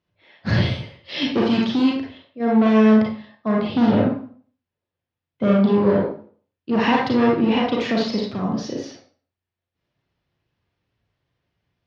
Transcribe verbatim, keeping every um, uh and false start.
If you keep your mind on Him, then you will. You have to. You have to trust His promises.